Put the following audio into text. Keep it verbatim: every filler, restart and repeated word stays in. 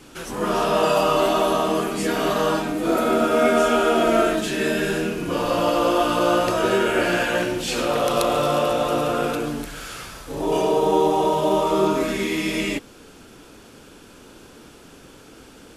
Brown young virgin mother and child, holy